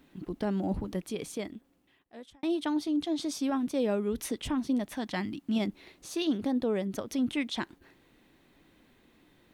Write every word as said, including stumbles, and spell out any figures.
不断模糊的界限。而传艺中心正是希望借由如此创新的策展理念，吸引更多人走进剧场。